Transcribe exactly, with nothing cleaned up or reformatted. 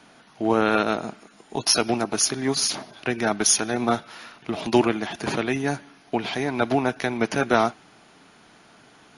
وقدس أبونا باسيليوس رجع بالسلامة لحضور الاحتفالية، والحقيقة أن أبونا كان متابع